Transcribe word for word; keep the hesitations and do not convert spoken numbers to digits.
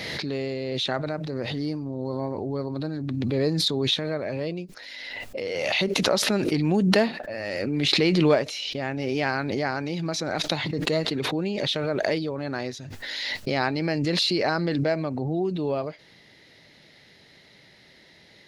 لشعبان عبد الرحيم ور- ورمضان البرنس ويشغل اغاني. آه، حته اصلا المود ده آه، مش لاقيه دلوقتي. يعني يعني يعني إيه مثلا افتح بتاع تليفوني اشغل اي اغنيه انا عايزها؟ يعني ما انزلش اعمل بقى مجهود واروح